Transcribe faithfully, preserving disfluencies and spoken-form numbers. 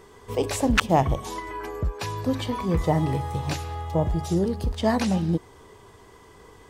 एक संख्या है। तो चलिए जान लेते हैं बॉबी देओल के चार महीने